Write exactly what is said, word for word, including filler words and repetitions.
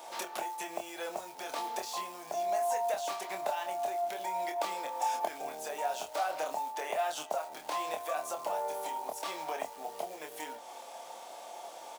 De prietenii rămân pierdute și nu nimeni să te ajute când anii trec pe lângă tine. Pe mulți ai ajutat, dar nu te-ai ajutat pe tine. Viața bate film, îți schimbă ritmul, pune film.